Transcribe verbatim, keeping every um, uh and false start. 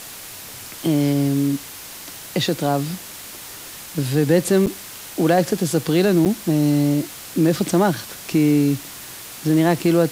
אשת רב, ובעצם אולי קצת תספרי לנו מאיפה צמחת, כי זה נראה כאילו את